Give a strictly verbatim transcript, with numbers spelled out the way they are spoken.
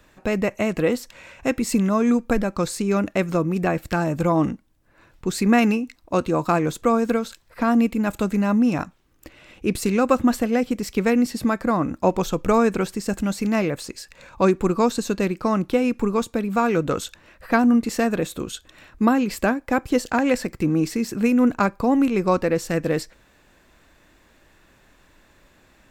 πέντε έδρες επί συνόλου πεντακόσιες εβδομήντα επτά εδρών, που σημαίνει ότι ο Γάλλος πρόεδρος χάνει την αυτοδυναμία. Υψηλόβαθμα στελέχη της κυβέρνησης Μακρόν, όπως ο πρόεδρος της Εθνοσυνέλευσης, ο υπουργός εσωτερικών και η υπουργός περιβάλλοντος, χάνουν τις έδρες τους. Μάλιστα, κάποιες άλλες εκτιμήσεις δίνουν ακόμη λιγότερες έδρες